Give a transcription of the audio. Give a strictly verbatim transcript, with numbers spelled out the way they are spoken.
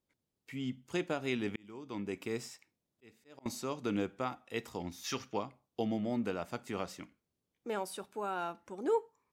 puis préparer le vélo dans des caisses et faire en sorte de ne pas être en surpoids au moment de la facturation. Mais en surpoids pour nous ?